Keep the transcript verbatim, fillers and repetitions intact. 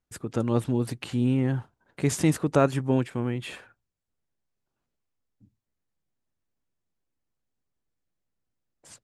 Escutando umas musiquinhas. O que você tem escutado de bom ultimamente?